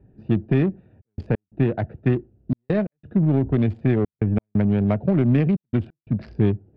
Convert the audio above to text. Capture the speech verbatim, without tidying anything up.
société. Ça a été acté hier. Est-ce que vous reconnaissez au président Emmanuel Macron le mérite de ce succès ?